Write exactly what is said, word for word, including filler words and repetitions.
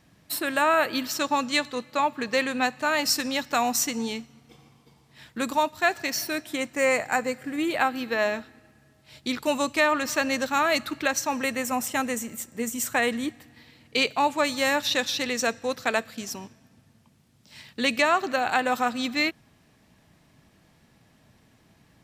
Cela, ils se rendirent au temple dès le matin et se mirent à enseigner. Le grand prêtre et ceux qui étaient avec lui arrivèrent. Ils convoquèrent le Sanhédrin et toute l'assemblée des anciens des Israélites et envoyèrent chercher les apôtres à la prison. Les gardes, à leur arrivée,